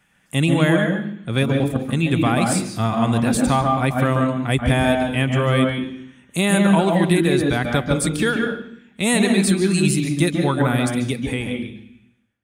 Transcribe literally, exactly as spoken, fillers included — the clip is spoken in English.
anywhere, available for any device, uh, on the desktop, iPhone, iPad, Android, and all of your data is backed up and secure. And it makes it really easy to get organized and get paid.